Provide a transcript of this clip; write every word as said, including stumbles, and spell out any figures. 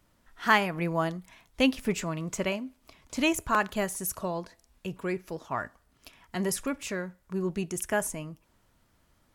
Hi, everyone. Thank you for joining today. Today's podcast is called A Grateful Heart, and the scripture we will be discussing